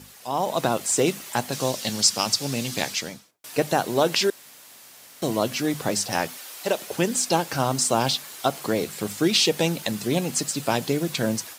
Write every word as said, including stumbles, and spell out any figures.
All about safe, ethical, and responsible manufacturing. Get that luxury, the luxury price tag. Hit up quince.com slash upgrade for free shipping and three sixty-five day returns